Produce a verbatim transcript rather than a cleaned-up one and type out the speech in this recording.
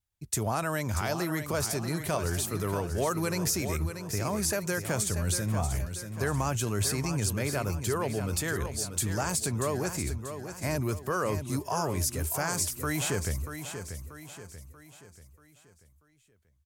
To honoring to highly honoring requested highly new colors for their award-winning seating, they always have their customers in mind. Their modular seating is made out of durable materials to last and grow with you. And with Burrow, you always get fast, free shipping.